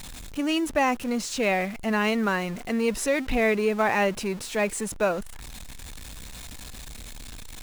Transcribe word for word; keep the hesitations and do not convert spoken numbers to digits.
He leans back in his chair, and I in mine, and the absurd parody of our attitude strikes us both.